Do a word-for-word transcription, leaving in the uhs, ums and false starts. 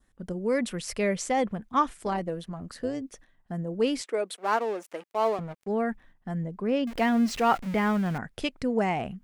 But the words were scarce said when off fly those monks' hoods, and the waist robes rattle as they fall on the floor, and the grey gowns drop down and are kicked away.